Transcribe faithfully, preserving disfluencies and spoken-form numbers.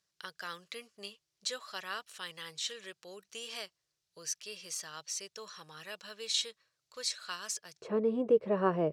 Accountant ने जो खराब फाइनेंशियल रिपोर्ट दी है, उसके हिसाब से तो हमारा भविष्य कुछ खास अच्छा नहीं दिख रहा है।